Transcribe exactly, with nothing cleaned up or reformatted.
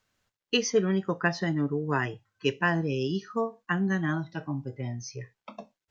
Es el único caso en Uruguay que padre e hijo han ganado esta competencia.